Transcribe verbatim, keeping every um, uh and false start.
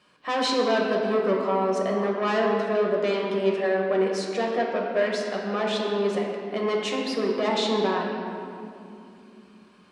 How she loved the bugle calls and the wild thrill the band gave her when it struck up a burst of martial music and the troops went dashing by.